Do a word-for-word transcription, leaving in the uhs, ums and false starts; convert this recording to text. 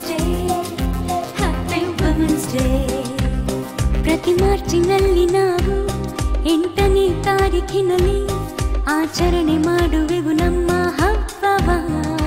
Happy Women's Day. ಪ್ರತಿ ಮಾರ್ಚಿನಲ್ಲಿ ನಾವು ಎಂಟನೇ ತಾರೀಖಿನಲ್ಲಿ ಆಚರಣೆ ಮಾಡುವೆವು ನಮ್ಮ ಹಬ್ಬವ.